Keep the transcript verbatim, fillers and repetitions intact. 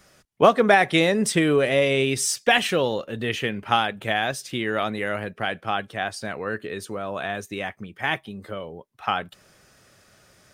Welcome back into a special edition podcast here on the Arrowhead Pride Podcast Network, as well as the Acme Packing Co. podcast.